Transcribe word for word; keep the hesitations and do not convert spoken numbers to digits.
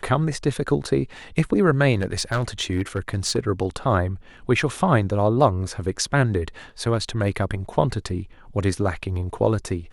overcome this difficulty, if we remain at this altitude for a considerable time, we shall find that our lungs have expanded so as to make up in quantity what is lacking in quality,